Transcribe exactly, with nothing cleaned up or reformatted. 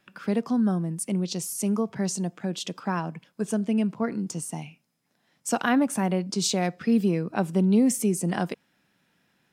critical moments in which a single person approached a crowd with something important to say. So I'm excited to share a preview of the new season of